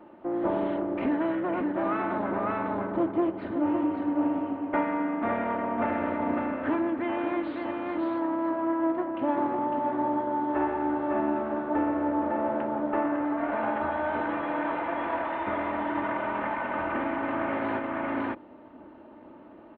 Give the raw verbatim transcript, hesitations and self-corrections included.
que le vent te détruit, comme des chevaux de cave.